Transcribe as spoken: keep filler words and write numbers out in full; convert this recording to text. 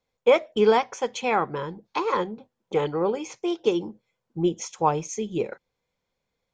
It elects a chairman and, generally speaking, meets twice a year.